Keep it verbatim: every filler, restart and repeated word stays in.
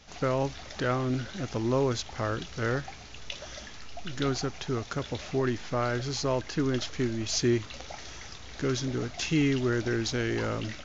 valve down at the lowest part there. It goes up to a couple forty-fives. This is all two inch P V C. Goes into a T where there's a um,